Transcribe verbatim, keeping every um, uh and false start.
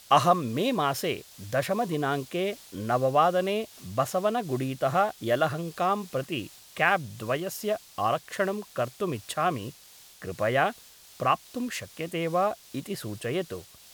अहं मे मासे दशमदिनाङ्के नववादने बसवनगुडीतः यलहङ्कां प्रति क्याब् द्वयस्य आरक्षणं कर्तुमिच्छामि कृपया प्राप्तुं शक्यते वा इति सूचयतु।